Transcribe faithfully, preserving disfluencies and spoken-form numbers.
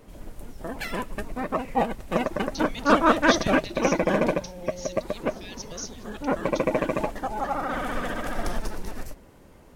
Die Mittelbestände des Atoms sind ebenfalls massiv bedroht.